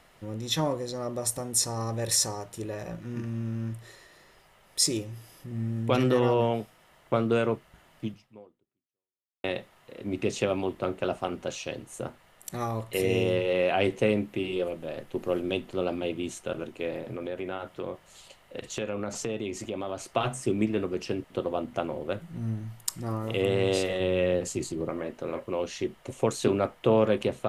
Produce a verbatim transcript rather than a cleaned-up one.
Diciamo che sono abbastanza versatile. Mm, sì, mm, generale. Quando, quando ero più, molto eh, eh, mi piaceva molto anche la fantascienza. Ah, ok. E ai tempi, vabbè, tu probabilmente non l'hai mai vista perché non eri nato. eh, C'era una serie che si chiamava Spazio millenovecentonovantanove. Mm, no, non lo conosco. E sì, sicuramente non la conosci. Forse un attore che ha